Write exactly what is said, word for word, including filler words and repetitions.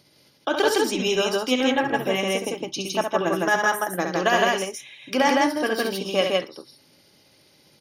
Otros individuos tienen una preferencia fetichista por las mamas naturales, grandes pero sin injertos.